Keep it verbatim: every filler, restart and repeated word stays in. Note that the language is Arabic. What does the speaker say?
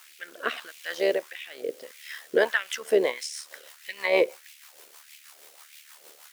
من احلى التجارب بحياتي انه انت عم تشوفي ناس هن